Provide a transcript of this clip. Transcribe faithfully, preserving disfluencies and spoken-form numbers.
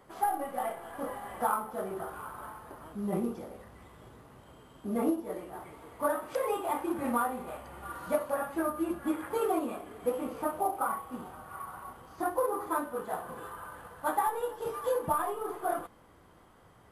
सब मिल जाए तो काम चलेगा, नहीं चलेगा, नहीं चलेगा। करप्शन एक ऐसी बीमारी है, जब करप्शन होती है दिखती नहीं है लेकिन सबको काटती है, सबको नुकसान पहुंचाती है, पता नहीं किसकी बारी उस करप्शन